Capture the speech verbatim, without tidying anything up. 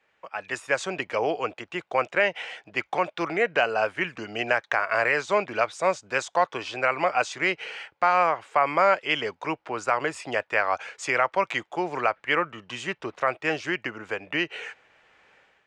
à destination de Gao ont été contraints de contourner dans la ville de Menaka en raison de l'absence d'escorte généralement assurée par Fama et les groupes armés signataires. Ces rapports qui couvrent la période du dix-huit au trente et un juillet deux mille vingt-deux